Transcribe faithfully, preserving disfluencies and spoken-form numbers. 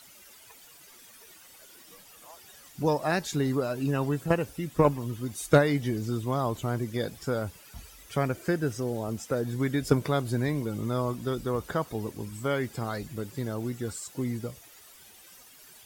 Well, actually, uh, you know, we've had a few problems with stages as well, trying to get, uh, trying to fit us all on stages. We did some clubs in England, and there were, there, there were a couple that were very tight, but, you know, we just squeezed up